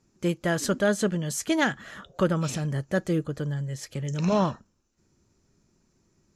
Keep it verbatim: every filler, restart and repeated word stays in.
っていった外遊びの好きな子供さんだったということなんですけれども、